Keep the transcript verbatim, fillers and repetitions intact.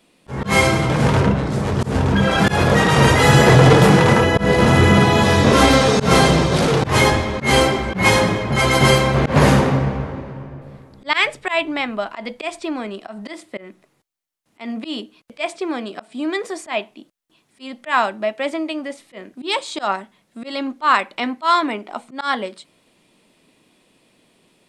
Lions Pride members are the testimony of this film, and we, the testimony of human society, feel proud by presenting this film. We are sure will impart empowerment of knowledge